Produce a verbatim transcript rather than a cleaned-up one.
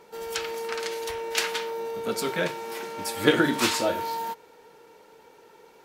But that's okay. It's very precise.